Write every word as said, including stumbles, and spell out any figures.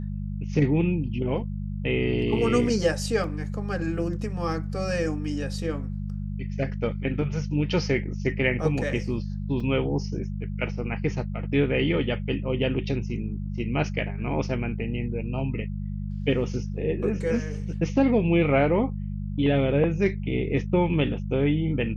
Según yo, Como una eh, humillación, es como el último acto de humillación. exacto. Entonces muchos se, se crean Ok, como que sus, sus nuevos este, personajes a partir de ahí o ya, pel- o ya luchan sin, sin máscara, ¿no? O sea, manteniendo el nombre. Pero es, es, ok. es- es algo muy raro y la verdad es de que esto me lo estoy inventando